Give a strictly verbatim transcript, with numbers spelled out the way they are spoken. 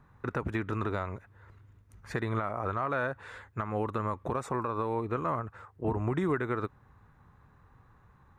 தப்பிச்சுக்கிட்டு இருந்திருக்காங்க. சரிங்களா? அதனால் நம்ம ஒருத்தர் குறை சொல்கிறதோ இதெல்லாம் ஒரு முடிவு எடுக்கிறதுக்கு